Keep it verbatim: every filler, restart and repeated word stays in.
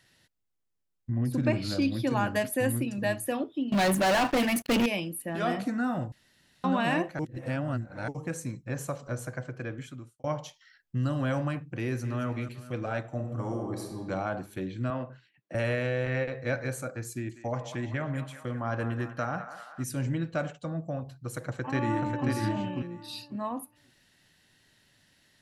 Muito super lindo, chique, né? Lá, lindo, deve ser assim, lindo. Deve ser um rim, mas vale a pena a experiência, Pior né? que não. Não, não é? É, é uma, porque assim, essa, essa cafeteria Vista do Forte não é uma empresa, não é alguém que foi lá e comprou esse lugar e fez, não. É, é, essa, esse forte aí realmente foi uma área militar e são os militares que tomam conta dessa cafeteria. Ah, cafeteria. Gente, nossa.